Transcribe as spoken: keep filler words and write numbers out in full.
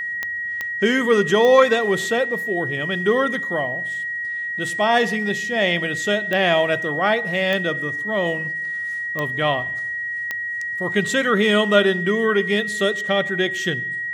who for the joy that was set before him endured the cross, despising the shame, and is set down at the right hand of the throne of God. For consider him that endured against such contradiction,